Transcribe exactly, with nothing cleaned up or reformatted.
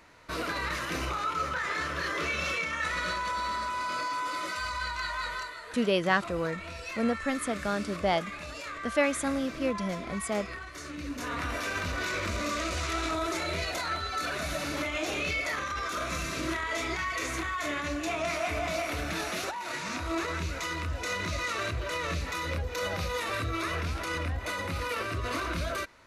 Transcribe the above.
Two days afterward, when the prince had gone to bed, the fairy suddenly appeared to him and said,